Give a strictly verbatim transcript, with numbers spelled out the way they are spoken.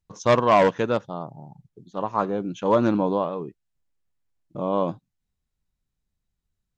بتسرع وكده، ف بصراحة عجبني، شوقني الموضوع قوي. اه.